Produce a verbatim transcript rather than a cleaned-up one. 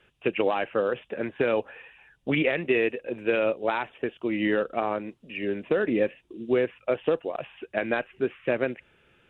to July first. And so we ended the last fiscal year on June thirtieth with a surplus, and that's the seventh